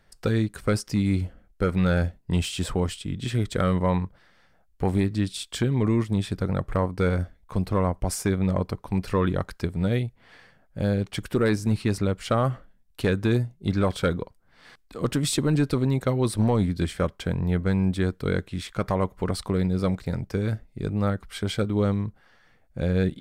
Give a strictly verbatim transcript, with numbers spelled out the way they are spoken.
W tej kwestii pewne nieścisłości. Dzisiaj chciałem Wam powiedzieć, czym różni się tak naprawdę kontrola pasywna od kontroli aktywnej, czy któraś z nich jest lepsza, kiedy i dlaczego. Oczywiście będzie to wynikało z moich doświadczeń, nie będzie to jakiś katalog po raz kolejny zamknięty, jednak przeszedłem